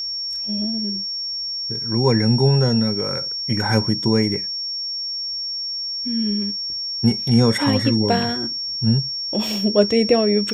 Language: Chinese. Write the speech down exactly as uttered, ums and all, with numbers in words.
嗯对，如果人工的那个雨还会多一点。嗯，你你有尝那一试过吗？般嗯。我对钓鱼不